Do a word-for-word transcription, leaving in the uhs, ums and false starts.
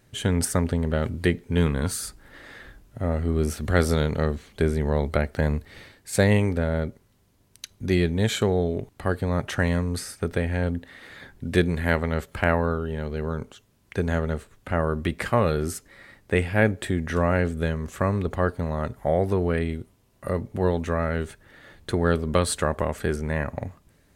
mentioned something about Dick Nunis, uh, who was the president of Disney World back then, saying that the initial parking lot trams that they had didn't have enough power. You know, they weren't didn't have enough power because they had to drive them from the parking lot all the way up World Drive to where the bus drop-off is now.